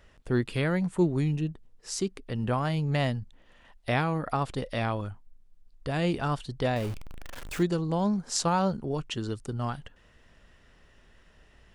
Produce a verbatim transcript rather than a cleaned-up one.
through caring for wounded, sick and dying men, hour after hour, day after day, through the long silent watches of the night.